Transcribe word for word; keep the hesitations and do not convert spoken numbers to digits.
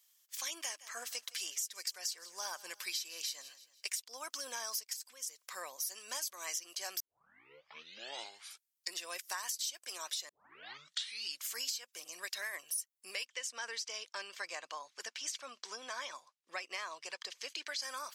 Find that perfect piece to express your love and appreciation. Explore Blue Nile's exquisite pearls and mesmerizing gems. Enjoy fast shipping options. Guaranteed free shipping and returns. Make this Mother's Day unforgettable with a piece from Blue Nile. Right now, get up to fifty percent off